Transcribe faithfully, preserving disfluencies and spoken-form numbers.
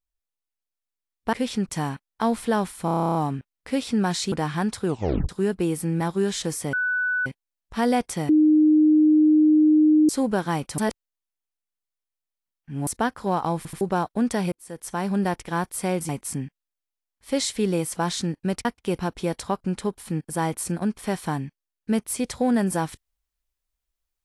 Küchenteil, Auflaufform, Küchenmaschine oder Handrührung, Rührbesen, mehr Rührschüssel, Palette, Zubereitung, Backrohr auf Ober- Unterhitze zweihundert Grad Celsius, Fischfilets waschen, mit Backpapier trocken tupfen, salzen und pfeffern, mit Zitronensaft,